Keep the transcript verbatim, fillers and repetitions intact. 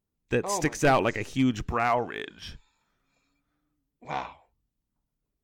that oh sticks out like a huge brow ridge. Wow.